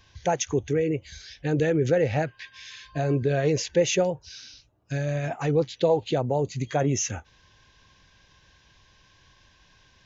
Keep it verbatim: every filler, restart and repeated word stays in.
tactical training, and I'm very happy. And uh, in special, uh, I want to talk about the Carissa.